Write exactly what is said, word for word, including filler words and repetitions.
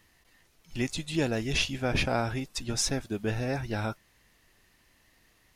Il étudie à la Yeshiva Shaharit Yosef de Be'er Ya'akov.